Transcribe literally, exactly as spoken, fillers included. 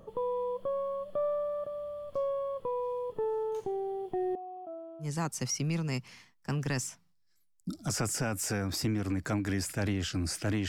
Организация Всемирный конгресс. Ассоциация Всемирный конгресс старейшин, старейшин